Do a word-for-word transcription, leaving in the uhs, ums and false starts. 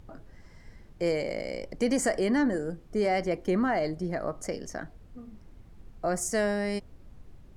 Øh, det, det så ender med, det er, at jeg gemmer alle de her optagelser. Mm. Og så